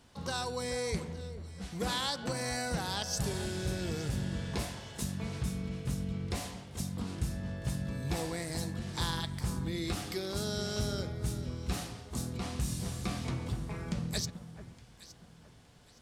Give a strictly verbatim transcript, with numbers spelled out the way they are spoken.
That way, right where I stood, knowing I could make good.